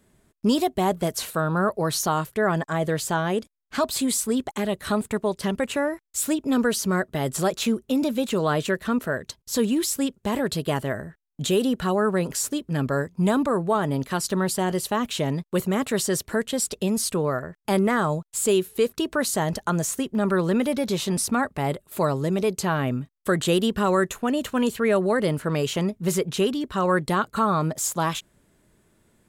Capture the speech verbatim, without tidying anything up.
Need a bed that's firmer or softer on either side? Helps you sleep at a comfortable temperature? Sleep Number Smart Beds let you individualize your comfort, so you sleep better together. J D Power ranks Sleep Number number one in customer satisfaction with mattresses purchased in-store. And now, save fifty percent on the Sleep Number Limited Edition Smart Bed for a limited time. For J D Power twenty twenty-three award information, visit j d power dot com slash